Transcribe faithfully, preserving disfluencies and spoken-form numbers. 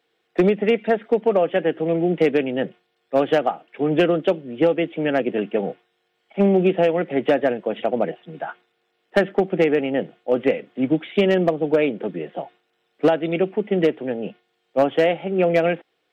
드미트리 페스코프 러시아 대통령궁 대변인은 러시아가 존재론적 위협에 직면하게 될 경우 핵무기 사용을 배제하지 않을 것이라고 말했습니다. 페스코프 대변인은 어제 미국 씨엔엔 방송과의 인터뷰에서 블라디미르 푸틴 대통령이 러시아의 핵 역량을